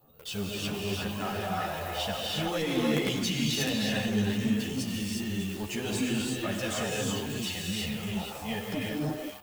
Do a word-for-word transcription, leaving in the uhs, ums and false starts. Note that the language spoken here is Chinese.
所以我就想跟大家来想，因为毕竟现在的人体是，我觉得是摆在所有人前面的，因为不